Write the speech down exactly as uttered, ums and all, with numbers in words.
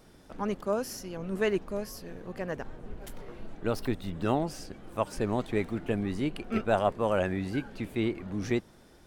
en Écosse et en Nouvelle-Écosse euh, au Canada. Lorsque tu danses, forcément tu écoutes la musique mmh. et par rapport à la musique, tu fais bouger